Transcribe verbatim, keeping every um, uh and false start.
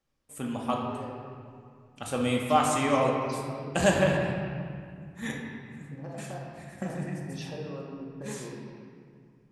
في المحطة عشان ما ينفعش يقعد. مش حلوة دي، حلوة.